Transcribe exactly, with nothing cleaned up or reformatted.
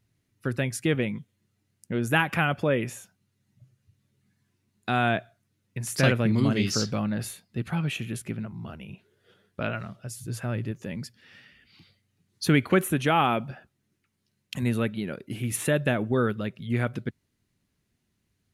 for Thanksgiving. It was that kind of place. Uh, instead like of like movies. Money for a bonus, they probably should have just given him money. But I don't know. That's just how he did things. So he quits the job, and he's like, you know, he said that word, like, you have the